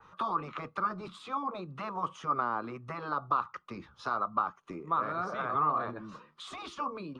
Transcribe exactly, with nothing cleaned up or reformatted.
storiche tradizioni devozionali della Bhakti, Sara Bhakti, ma, eh, sì, eh, no, eh, si somiglia